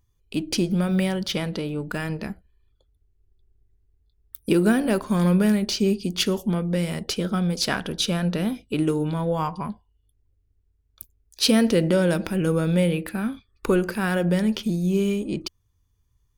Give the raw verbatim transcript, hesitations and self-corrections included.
i tic ma mito cente i Uganda. Uganda kono bene tye ki cuk maber atika me cato cente i lobo ma woko. Cente dola pa lobo America pol kare bene kiye i